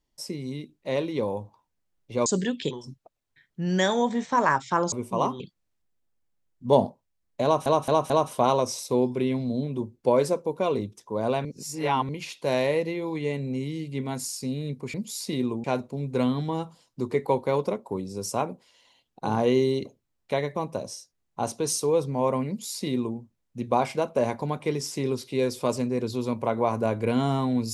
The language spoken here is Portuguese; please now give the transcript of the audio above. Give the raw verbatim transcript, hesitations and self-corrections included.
S I L O. Já Sobre o quê? Não ouvi falar. Fala ouviu sobre o falar? quê? Bom, ela, ela, ela, ela fala sobre um mundo pós-apocalíptico. Ela é é um mistério e enigma, assim, puxa, um silo, puxado por um drama do que qualquer outra coisa, sabe? Aí, o que é que acontece? As pessoas moram em um silo, debaixo da terra, como aqueles silos que os fazendeiros usam para guardar grãos